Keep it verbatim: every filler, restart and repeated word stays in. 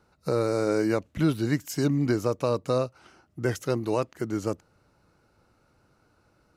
Il euh, y a plus de victimes des attentats d'extrême droite que des attentats.